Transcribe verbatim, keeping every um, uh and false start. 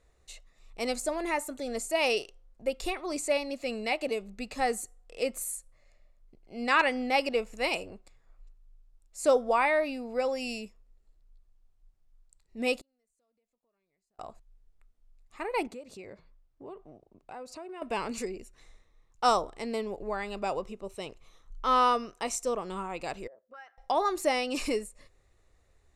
And if someone has something to say, they can't really say anything negative because it's not a negative thing. So why are you really making this so difficult on yourself? How did I get here? What I was talking about boundaries. Oh, and then worrying about what people think. Um, I still don't know how I got here. But all I'm saying is